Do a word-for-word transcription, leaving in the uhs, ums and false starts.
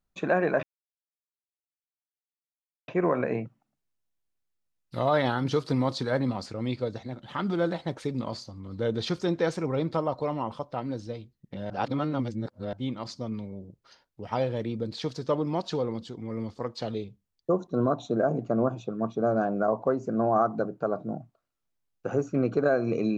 مش الاهلي الاخير ولا ايه؟ اه يا عم، شفت الماتش الاهلي مع سيراميكا ده؟ احنا الحمد لله اللي احنا كسبنا اصلا. ده, ده شفت انت ياسر ابراهيم طلع كرة من على الخط عامله ازاي؟ يعني عملنا مزنقين اصلا و... وحاجه غريبه. انت شفت طب الماتش ولا ماتش ولا ما اتفرجتش عليه؟ شفت الماتش. الاهلي كان وحش الماتش ده، يعني ده هو كويس ان هو عدى بالثلاث نقط. تحس ان كده